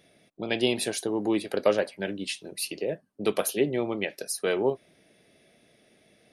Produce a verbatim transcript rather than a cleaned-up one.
Мы надеемся, что вы будете продолжать энергичные усилия до последнего момента своего